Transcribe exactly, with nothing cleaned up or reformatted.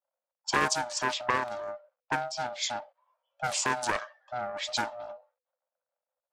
嘉靖三十八年，登进士，第三甲第五十九名。